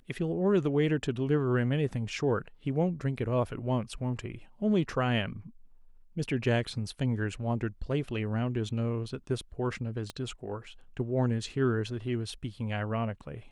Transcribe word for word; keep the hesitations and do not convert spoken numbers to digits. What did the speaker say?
If you'll order the waiter to deliver him anything short, he won't drink it off at once, won't he? Only try him." Mister Jackson's fingers wandered playfully around his nose at this portion of his discourse, to warn his hearers that he was speaking ironically.